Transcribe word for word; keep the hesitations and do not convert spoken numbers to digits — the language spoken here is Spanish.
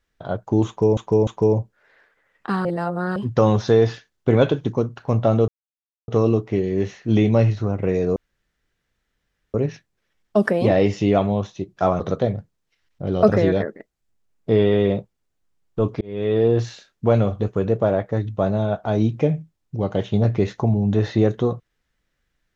a Cusco, Cusco. Ah, de la Valle. Entonces, primero te estoy co- contando todo lo que es Lima y sus alrededores, Ok, y ahí sí vamos sí, a otro tema, a la ok, otra ok, ciudad. ok. Eh, lo que es, bueno, después de Paracas van a, a Ica, Huacachina, que es como un desierto